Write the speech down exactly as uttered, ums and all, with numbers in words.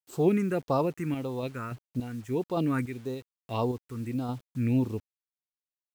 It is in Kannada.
ಫೋನಿಂದ ಪಾವತಿ ಮಾಡೋವಾಗ ನಾನ್ ಜೋಪಾನ್ವಾಗಿರ್ದೆ ಆವತ್ತೊಂದಿನ ನೂರ್ ರೂಪಾಯಿ